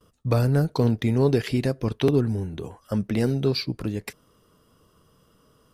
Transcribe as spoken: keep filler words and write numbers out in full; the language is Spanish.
Vanna continuó de gira por todo el mundo, ampliando su proyección.